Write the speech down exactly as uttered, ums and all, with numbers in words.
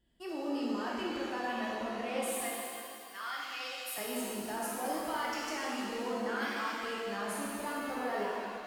ನೀವು ನಿಮ್ಮ ಮಾತಿನ ಪ್ರಕಾರ ನಡ್ಕೊಂಡ್ರೆ ಸರಿ. ನಾನು ಹೇಳಿದ ಸೈಜ್ಗಿಂತ ಸ್ವಲ್ಪ ಆಚೀಚೆ ಆಗಿದ್ರು ನಾನು ಆ ಕೇಕ್ನ ಸೂಪರ್ ಆಗಿ ತಗೊಳ್ಳಲ್ಲ.